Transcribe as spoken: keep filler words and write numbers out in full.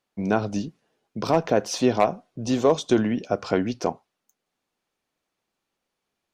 Nardi, Bracatzvira divorce de lui après huit ans.